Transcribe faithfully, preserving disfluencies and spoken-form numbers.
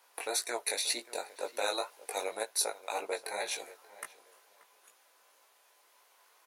preskaŭ kaŝita de bela parameca arbetaĵo.